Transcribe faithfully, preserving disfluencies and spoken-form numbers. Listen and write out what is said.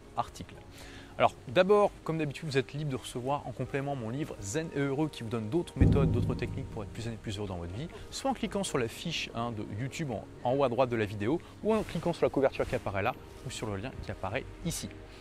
article. Alors d'abord, comme d'habitude, vous êtes libre de recevoir en complément mon livre Zen et Heureux qui vous donne d'autres méthodes, d'autres techniques pour être plus zen et plus heureux dans votre vie, soit en cliquant sur la fiche hein, de YouTube en, en haut à droite de la vidéo, ou en cliquant sur la couverture qui apparaît là, ou sur le lien qui apparaît ici.